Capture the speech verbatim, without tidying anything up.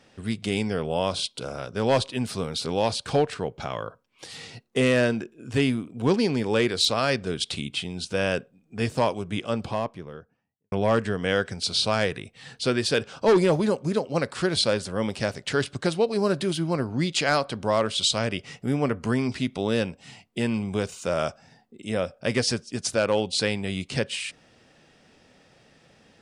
regain their lost, uh, their lost influence, their lost cultural power. And they willingly laid aside those teachings that they thought would be unpopular in a larger American society. So they said, oh, you know, we don't, we don't want to criticize the Roman Catholic Church, because what we want to do is we want to reach out to broader society, and we want to bring people in, in with, uh, you know, I guess it's, it's that old saying, you know, you catch